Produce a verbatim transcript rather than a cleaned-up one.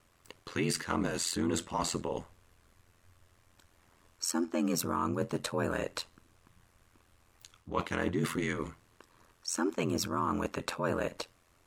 Please come as soon as possible. Something is wrong with the toilet. What can I do for you? Something is wrong with the toilet.